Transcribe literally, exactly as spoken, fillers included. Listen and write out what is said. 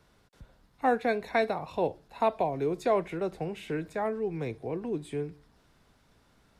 二战开打后，他保留教职的同时加入美国陆军。